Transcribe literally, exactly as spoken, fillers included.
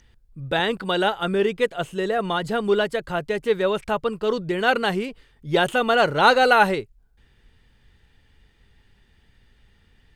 Bank मला अमेरिकेत असलेल्या माझ्या मुलाच्या खात्याचे व्यवस्थापन करू देणार नाही याचा मला राग आला आहे.